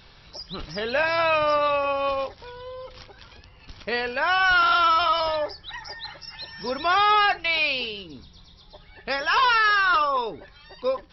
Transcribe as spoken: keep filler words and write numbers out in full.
Hello. Hello. Good morning. Hello. Good